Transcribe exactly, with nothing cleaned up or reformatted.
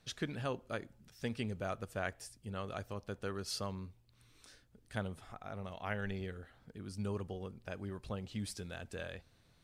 just couldn't help like thinking about the fact, you know, I thought that there was some kind of, I don't know, irony, or it was notable that we were playing Houston that day.